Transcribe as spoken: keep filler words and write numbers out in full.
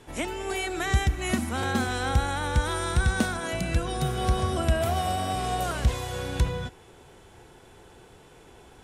And we magnify you, Lord.